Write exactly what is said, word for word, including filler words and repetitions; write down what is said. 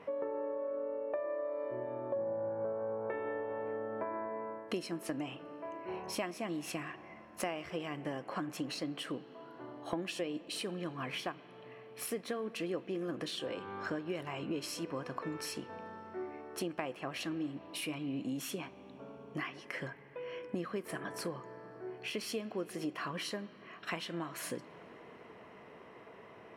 弟兄姊妹，想象一下，在黑暗的矿井深处，洪水汹涌而上，四周只有冰冷的水和越来越稀薄的空气，近百条生命悬于一线。那一刻，你会怎么做？是先顾自己逃生，还是冒死